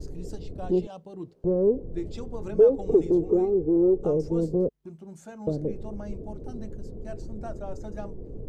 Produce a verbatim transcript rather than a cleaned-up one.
scrisă și că aceea a apărut. Deci eu, pe vremea comunismului, am fost, într-un fel, un scriitor mai important decât chiar sunt azi. Astăzi am